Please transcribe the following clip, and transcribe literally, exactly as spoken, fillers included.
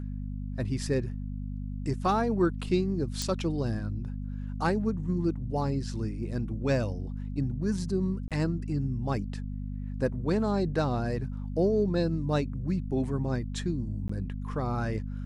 And he said, "If I were king of such a land, I would rule it wisely and well, in wisdom and in might, that when I died all men might weep over my tomb and cry,